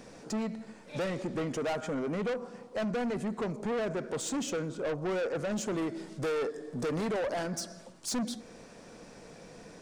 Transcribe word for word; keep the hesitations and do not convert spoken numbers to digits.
Then the introduction of the needle, and then if you compare the positions of where eventually the, the needle ends, seems